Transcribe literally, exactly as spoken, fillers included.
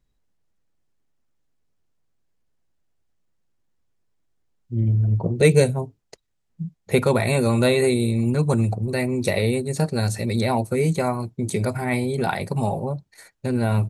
Ừ, mình cũng tiếc ghê không. Thì cơ bản là gần đây thì nước mình cũng đang chạy chính sách là sẽ bị giảm học phí cho trường cấp hai với lại cấp một á. Nên là